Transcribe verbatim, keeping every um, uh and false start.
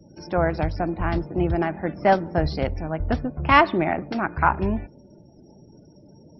stores are sometimes, and even I've heard sales associates are like, this is cashmere, it's not cotton.